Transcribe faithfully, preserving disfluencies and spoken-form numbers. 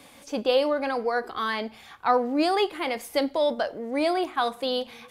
Today we're gonna work on a really kind of simple but really healthy